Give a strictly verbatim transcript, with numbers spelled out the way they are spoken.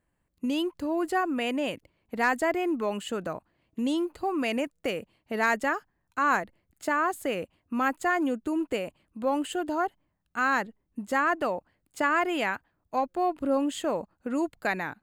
ᱱᱤᱝᱛᱷᱳᱣᱡᱟ ᱢᱮᱱᱮᱫ ᱨᱟᱡᱟ ᱨᱮᱱ ᱵᱚᱝᱥᱚ ᱫᱚ, ᱱᱤᱝᱛᱷᱳ ᱢᱮᱱᱮᱫ ᱛᱮ ᱨᱟᱡᱟ ᱟᱨ ᱪᱟ ᱥᱮ ᱢᱟᱪᱟ ᱧᱩᱛᱩᱢ ᱛᱮ ᱵᱚᱝᱥᱚᱫᱷᱚᱨ ᱟᱨ ᱡᱟ ᱫᱚ ᱪᱟ ᱨᱮᱭᱟᱜ ᱚᱯᱚᱵᱷᱨᱚᱝᱥᱚ ᱨᱩᱯ ᱠᱟᱱᱟ ᱾